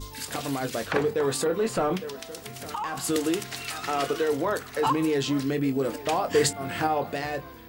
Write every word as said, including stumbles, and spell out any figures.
compromised by COVID. There were certainly some, absolutely, uh, but there weren't as many as you maybe would have thought based on how bad